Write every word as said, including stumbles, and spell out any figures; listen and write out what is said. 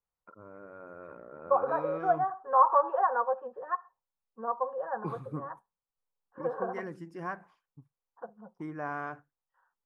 Gọi gợi ý luôn nhá, nó có nghĩa là nó có chín chữ H. Nó có nghĩa là nó có chín chữ H. Nó không nghĩa là chín chữ H. Thì là